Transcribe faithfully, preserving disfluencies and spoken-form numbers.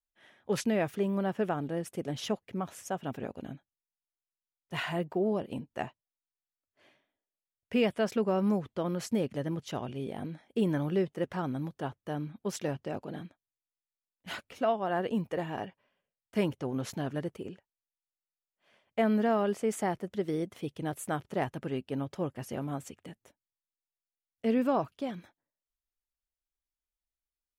och snöflingorna förvandlades till en tjock massa framför ögonen. Det här går inte. Petra slog av motorn och sneglade mot Charlie igen innan hon lutade pannan mot ratten och slöt ögonen. Jag klarar inte det här, tänkte hon och snövlade till. En rörelse i sätet bredvid fick henne att snabbt räta på ryggen och torka sig om ansiktet. Är du vaken?